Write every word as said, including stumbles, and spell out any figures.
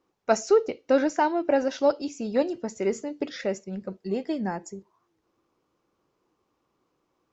По сути, то же самое произошло и с ее непосредственным предшественником — Лигой Наций.